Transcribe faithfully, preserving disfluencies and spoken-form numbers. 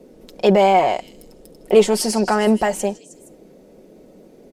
eh ben, les choses se sont quand même passées.